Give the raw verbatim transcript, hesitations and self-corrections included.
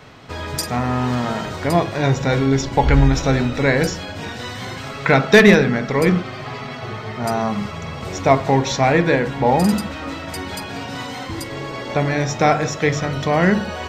Está, está el Pokémon Stadium tres, Crateria de Metroid, um, está Forsyth de Bone, también está Sky Sanctuary,